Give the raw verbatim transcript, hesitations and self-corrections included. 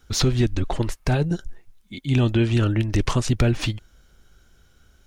Au Soviet de Kronstadt, il en devient l'une des principales figures.